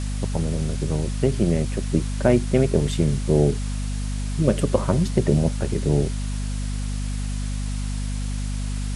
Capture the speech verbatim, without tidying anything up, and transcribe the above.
とかもなんだけど、ぜひね、ちょっと一回行ってみてほしいのと、今ちょっと話してて思ったけど、